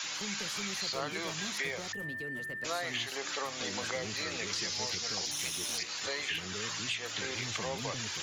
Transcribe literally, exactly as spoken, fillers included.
Juntos hemos atendido a más de cuatro millones de personas. Знаешь электронный магазин, где можно купить стоишь четыре проба